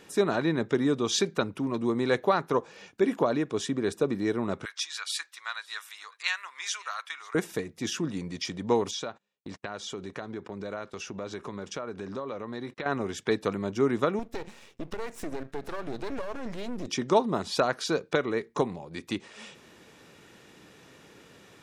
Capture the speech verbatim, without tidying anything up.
nel periodo settantuno duemilaquattro, per i quali è possibile stabilire una precisa settimana di avvio e hanno misurato i loro effetti sugli indici di borsa. Il tasso di cambio ponderato su base commerciale del dollaro americano rispetto alle maggiori valute, i prezzi del petrolio e dell'oro e gli indici Goldman Sachs per le commodity.